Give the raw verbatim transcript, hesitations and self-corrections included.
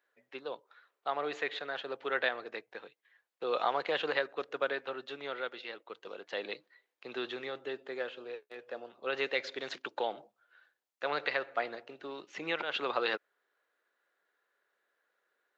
দিল। তো আমার ওই সেকশনে আসলে পুরাটাই আমাকে দেখতে হয়। তো আমাকে আসলে হেল্প করতে পারে ধরো জুনিয়ররা বেশি হেল্প করতে পারে চাইলে। কিন্তু জুনিয়রদের থেকে আসলে তেমন ওরা যেহেতু এক্সপিরিয়েন্স একটু কম তেমন একটা হেল্প পাই না, কিন্তু সিনিয়ররা আসলে ভালো হেল্প।